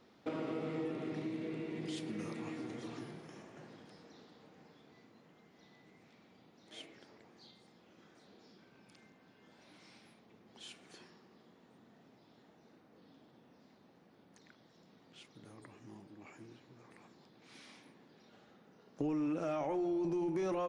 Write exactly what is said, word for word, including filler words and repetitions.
بسم الله الرحمن الرحيم. بسم الله بسم الله الرحمن الرحيم. قل أعوذ برب